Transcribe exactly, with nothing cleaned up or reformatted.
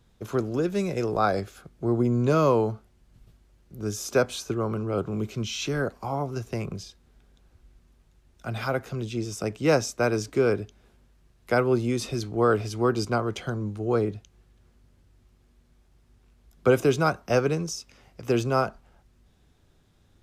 if we're living a life where we know the steps to the Roman road, when we can share all the things on how to come to Jesus, like, yes, that is good. God will use his word. His word does not return void. But if there's not evidence, if there's not